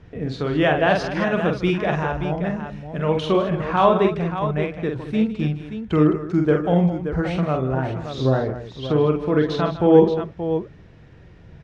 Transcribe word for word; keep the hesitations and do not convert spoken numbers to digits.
And so yeah, that's kind of a big aha moment, and also and how they can connect their thinking to, to their own personal lives. Right. So for example,